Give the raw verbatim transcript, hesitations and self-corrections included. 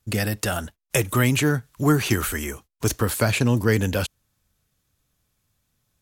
get it done. At Grainger, we're here for you with professional-grade industrial